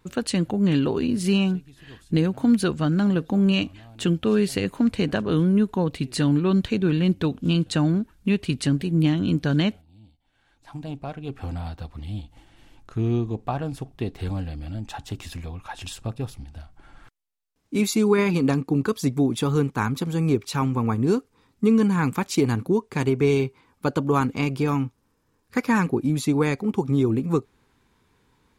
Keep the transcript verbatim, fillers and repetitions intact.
phát triển công nghệ lỗi riêng. Nếu không dựa vào năng lực công nghệ, chúng tôi sẽ không thể đáp ứng nhu cầu thị trường luôn thay đổi liên tục nhanh chóng như thị trường tin nhắn Internet. 상당히 빠르게 변화하다 보니 그 빠른 속도에 대응하려면 자체 기술력을 가질 수밖에 없습니다. Easywear hiện đang cung cấp dịch vụ cho hơn tám trăm doanh nghiệp trong và ngoài nước, như Ngân hàng Phát triển Hàn Quốc K D B và tập đoàn Aegeon. Khách hàng của Easywear cũng thuộc nhiều lĩnh vực.